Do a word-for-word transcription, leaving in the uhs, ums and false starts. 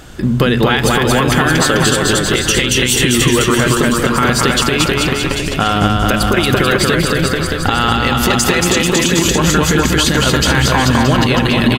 But it lasts for one turn, so just, just it changes to whoever has the highest H P. Uh, that's pretty interesting. Uh, inflicts damage equal to four hundred fifty percent of attack on one enemy.